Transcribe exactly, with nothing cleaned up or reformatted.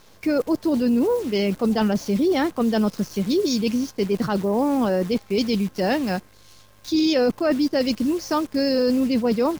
qu'autour de nous, ben, comme dans la série, hein, comme dans notre série, il existe des dragons, euh, des fées, des lutins, euh, qui euh, cohabitent avec nous sans que nous les voyions,